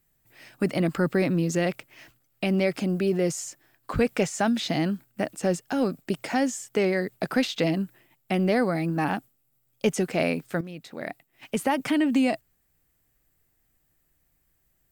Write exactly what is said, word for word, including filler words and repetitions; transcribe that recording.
with inappropriate music. And there can be this quick assumption that says, oh, because they're a Christian and they're wearing that, it's okay for me to wear it. Is that kind of the